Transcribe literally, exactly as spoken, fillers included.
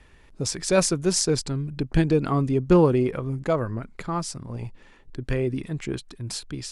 The success of this system depended on the ability of the government constantly to pay the interest in specie.